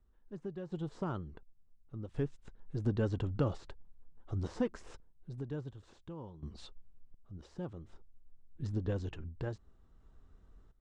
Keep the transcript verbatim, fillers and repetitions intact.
is the desert of sand, and the fifth is the desert of dust, and the sixth is the desert of stones, and the seventh is the desert of des